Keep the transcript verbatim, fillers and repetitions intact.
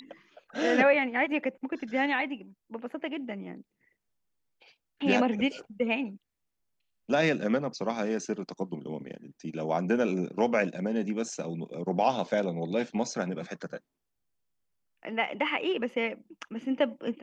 لو يعني عادي كانت ممكن تديهاني عادي ببساطة جدا يعني. هي ما يعني رضيتش تديهاني. لا، هي الامانه بصراحه هي سر تقدم الامم. يعني انت لو عندنا ربع الامانه دي بس او ربعها فعلا، والله في مصر هنبقى في حته تانيه. لا ده حقيقي، بس بس انت انت